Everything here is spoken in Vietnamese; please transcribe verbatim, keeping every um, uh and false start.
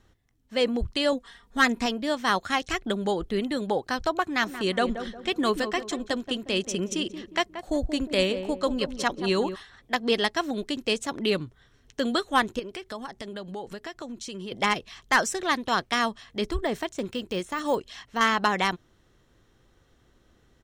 Về mục tiêu, hoàn thành đưa vào khai thác đồng bộ tuyến đường bộ cao tốc Bắc Nam phía Đông, kết nối với các trung tâm kinh tế chính trị, các khu kinh tế, khu công nghiệp trọng yếu, đặc biệt là các vùng kinh tế trọng điểm. Từng bước hoàn thiện kết cấu hạ tầng đồng bộ với các công trình hiện đại, tạo sức lan tỏa cao để thúc đẩy phát triển kinh tế xã hội và bảo đảm